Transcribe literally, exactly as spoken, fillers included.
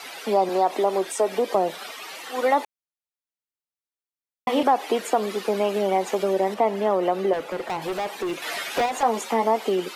यांनी आपलं मुत्सद्दीपण पूर्ण काही बाबतीत समजुतीने घेण्याचं धोरण त्यांनी अवलंबलं तर काही बाबतीत त्या संस्थानातील